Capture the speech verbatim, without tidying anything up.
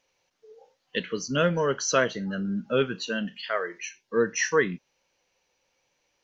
It was no more exciting than an overturned carriage, or a tree.